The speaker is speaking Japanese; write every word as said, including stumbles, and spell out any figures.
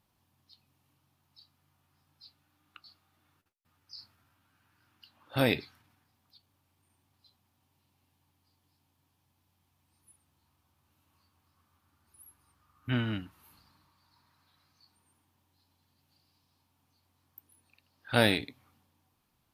はい。うん。はい。